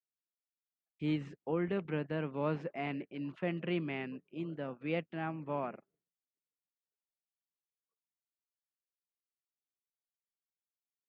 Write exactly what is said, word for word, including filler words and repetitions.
His older brother was an infantryman in the Vietnam War.